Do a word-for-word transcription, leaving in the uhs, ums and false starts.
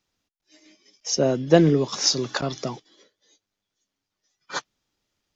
Sɛeddan lweqt s lkarṭa.